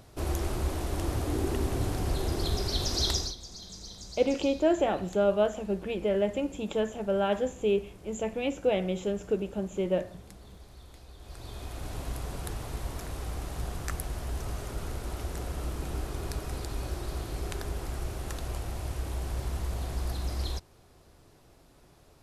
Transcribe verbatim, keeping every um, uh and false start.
Educators and observers have agreed that letting teachers have a larger say in secondary school admissions could be considered.